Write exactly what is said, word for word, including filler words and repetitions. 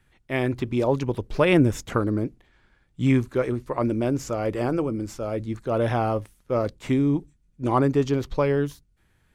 And to be eligible to play in this tournament, you've got, on the men's side and the women's side, you've got to have uh, two non-Indigenous players,